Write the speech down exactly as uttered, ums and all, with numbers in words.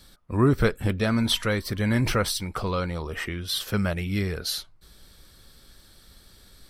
Rupert had demonstrated an interest in colonial issues for many years.